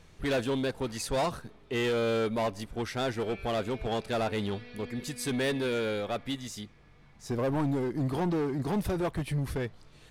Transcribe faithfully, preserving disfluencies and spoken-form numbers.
J'ai pris l'avion de mercredi soir et euh, mardi prochain, je reprends l'avion pour rentrer à La Réunion. Donc une petite semaine euh, rapide ici. C'est vraiment une, une, grande, une grande faveur que tu nous fais.